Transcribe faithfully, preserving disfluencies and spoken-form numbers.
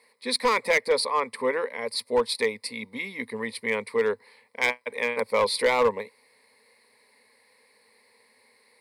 just contact us on Twitter at SportsDayTB. You can reach me on Twitter at N F L Stroud.